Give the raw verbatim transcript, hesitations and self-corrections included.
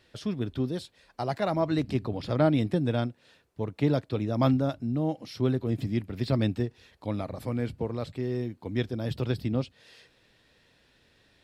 sus virtudes, a la cara amable que, como sabrán y entenderán, porque la actualidad manda, no suele coincidir precisamente con las razones por las que convierten a estos destinos